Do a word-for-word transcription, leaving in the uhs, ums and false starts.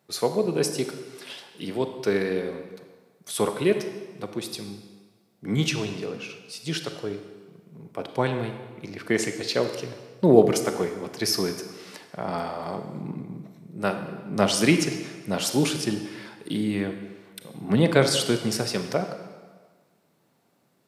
свободы достиг. И вот ты в сорок лет, допустим, ничего не делаешь. Сидишь такой под пальмой или в кресле качалки. Ну, образ такой вот рисует а, на, наш зритель, наш слушатель. И мне кажется, что это не совсем так.